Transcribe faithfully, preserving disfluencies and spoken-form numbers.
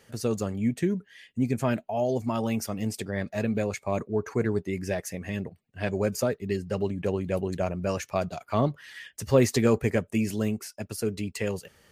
episodes on YouTube, and you can find all of my links on Instagram at EmbellishPod or Twitter with the exact same handle. I have a website. It is w w w dot embellish pod dot com. It's a place to go pick up these links, episode details,